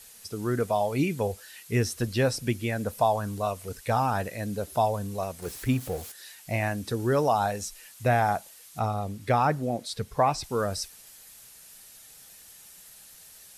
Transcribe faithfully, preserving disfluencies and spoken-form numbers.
The root of all evil is to just begin to fall in love with God and to fall in love with people, and to realize that um, God wants to prosper us